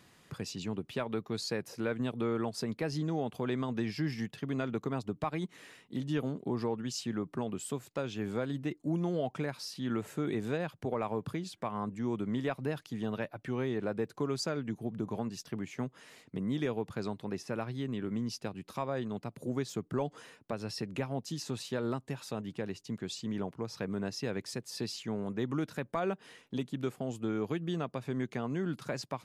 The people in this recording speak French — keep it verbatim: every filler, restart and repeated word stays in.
Précision de Pierre de Cossette. L'avenir de l'enseigne Casino entre les mains des juges du tribunal de commerce de Paris. Ils diront aujourd'hui si le plan de sauvetage est validé ou non. En clair, si le feu est vert pour la reprise par un duo de milliardaires qui viendrait apurer la dette colossale du groupe de grande distribution. Mais ni les représentants des salariés ni le ministère du Travail n'ont approuvé ce plan. Pas assez de garantie sociale. L'intersyndicale estime que six mille emplois seraient menacés avec cette cession. Des bleus très pâles. L'équipe de France de rugby n'a pas fait mieux qu'un nul. treize parties